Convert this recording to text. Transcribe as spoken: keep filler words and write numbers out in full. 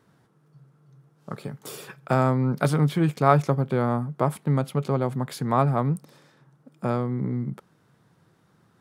Okay. Ähm, also natürlich klar, ich glaube, der Buff, den wir jetzt mittlerweile auf maximal haben, ähm